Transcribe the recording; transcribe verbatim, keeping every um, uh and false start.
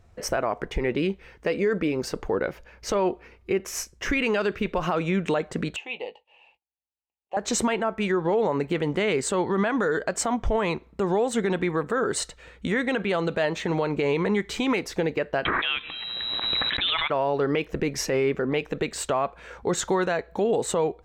It's that opportunity that you're being supportive. So it's treating other people how you'd like to be treated. That just might not be your role on the given day. So remember, at some point, the roles are going to be reversed. You're going to be on the bench in one game, and your teammate's going to get that all or make the big save or make the big stop or score that goal. So